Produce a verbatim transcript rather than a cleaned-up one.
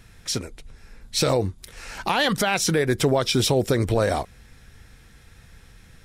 accident. So I am fascinated to watch this whole thing play out.